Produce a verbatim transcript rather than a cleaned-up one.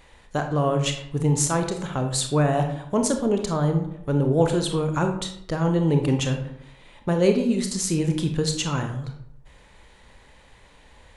that lodge within sight of the house where, once upon a time, when the waters were out down in Lincolnshire, my lady used to see the keeper's child.